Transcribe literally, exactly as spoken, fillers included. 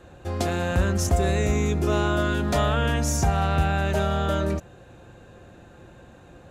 and stay by my side.